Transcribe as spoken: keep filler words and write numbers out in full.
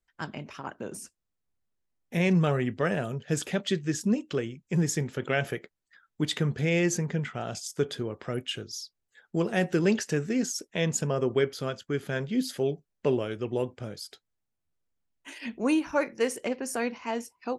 um, and partners. Anne-Marie Brown has captured this neatly in this infographic, which compares and contrasts the two approaches. We'll add the links to this and some other websites we've found useful below the blog post. We hope this episode has helped